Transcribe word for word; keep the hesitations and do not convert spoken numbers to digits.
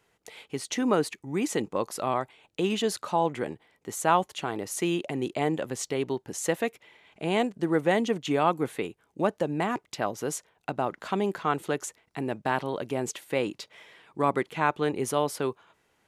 His two most recent books are Asia's Cauldron, The South China Sea and the End of a Stable Pacific, and The Revenge of Geography, What the Map Tells Us About Coming Conflicts and the Battle Against Fate. Robert Kaplan is also